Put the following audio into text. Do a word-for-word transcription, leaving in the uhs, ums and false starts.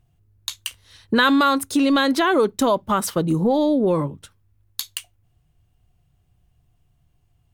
Na Mount Kilimanjaro tall pass for the whole world.